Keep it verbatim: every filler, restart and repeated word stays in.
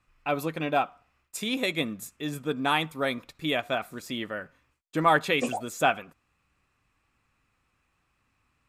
I was looking it up. T. Higgins is the ninth ranked P F F receiver. Jamar Chase is the seventh.